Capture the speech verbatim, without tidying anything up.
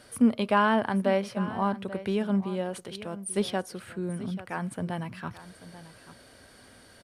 Egal an welchem Ort du gebären wirst, dich dort sicher zu fühlen und ganz in deiner Kraft.